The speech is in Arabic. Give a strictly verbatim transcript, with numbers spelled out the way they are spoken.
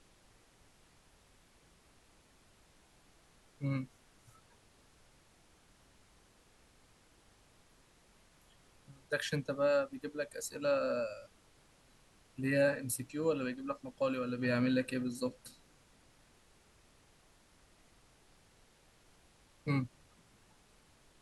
مم. ما عندكش انت بقى بيجيب لك اسئله اللي هي ام سي كيو، ولا بيجيب لك مقالي، ولا بيعمل لك ايه بالظبط؟ مم.